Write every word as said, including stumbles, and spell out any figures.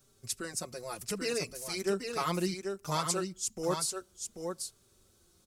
Experience something live. It could be anything. Theater, comedy, theater, comedy, sports, concert, sports.